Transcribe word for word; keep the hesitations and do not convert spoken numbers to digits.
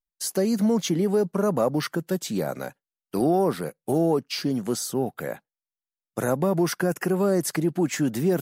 стоит молчаливая прабабушка Татьяна, тоже очень высокая. Прабабушка открывает скрипучую дверцу